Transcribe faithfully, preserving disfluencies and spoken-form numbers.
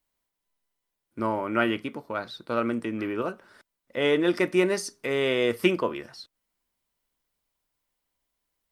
No, no hay equipo, juegas totalmente individual. En el que tienes eh, cinco vidas.